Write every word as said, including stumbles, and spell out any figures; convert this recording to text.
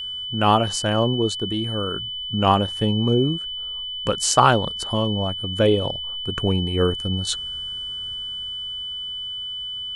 Not a sound was to be heard, not a thing moved, but silence hung like a veil between the earth and the sky.